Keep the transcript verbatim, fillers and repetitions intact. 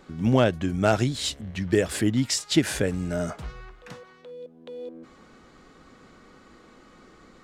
Moi de Marie d'Hubert Félix Thiéfaine.